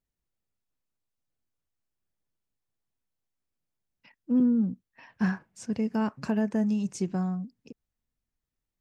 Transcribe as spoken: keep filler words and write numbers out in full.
うん。あ、それが体に一番